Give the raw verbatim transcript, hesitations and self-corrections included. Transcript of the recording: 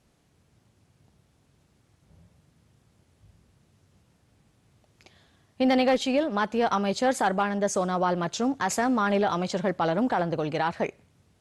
இந்த நிகழ்ச்சியில் மத்திய அமைச்சர் சர்பானந்த சோனோவால் மற்றும் அசாம் மாநில அமைச்சர்கள் பலரும் கலந்து கொள்கிறார்கள்.